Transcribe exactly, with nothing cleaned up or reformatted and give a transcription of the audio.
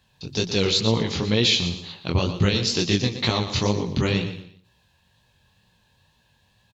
that there is no information about brains that didn't come from a brain.